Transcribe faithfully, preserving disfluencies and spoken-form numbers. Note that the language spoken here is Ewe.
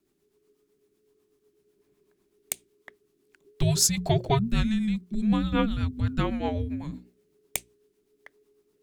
To si kɔkɔ de lilikpowo me hã le gbedamawo me.